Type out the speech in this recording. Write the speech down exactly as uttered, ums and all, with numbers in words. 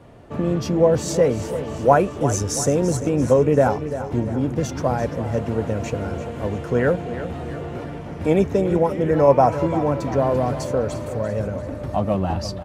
Means you are safe. White is the same as being voted out. You leave this tribe and head to Redemption Island. Are we clear? Anything you want me to know about who you want to draw rocks first before I head over? I'll go last.